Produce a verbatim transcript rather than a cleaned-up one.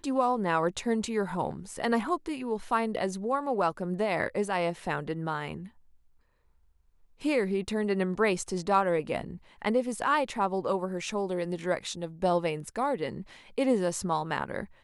You all now return to your homes, and I hope that you will find as warm a welcome there as I have found in mine." Here he turned and embraced his daughter again, and if his eye travelled over her shoulder in the direction of Belvane's garden, it is a small matter,